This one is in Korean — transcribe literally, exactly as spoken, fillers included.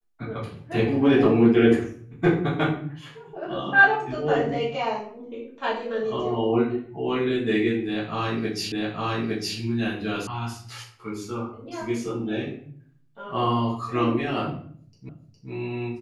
대부분의 동물들은 아, 사람도 다 어, 네 개 아니, 다리만 어, 있지 뭐. 원- 원래 네 개인데, 아, 이거 질, 아, 이거 질문이 안 좋아서, 아, 벌써 두 아니야. 개 썼네. 어, 어, 그러면, 음,